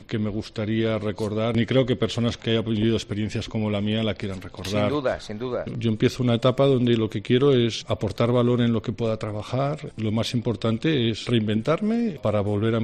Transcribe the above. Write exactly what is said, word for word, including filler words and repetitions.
que me gustaría recordar, y creo que personas que hayan vivido experiencias como la mía la quieran recordar. Sin duda, sin duda. Yo empiezo una etapa donde lo que quiero es aportar valor en lo que pueda trabajar. Lo más importante es reinventarme para volver a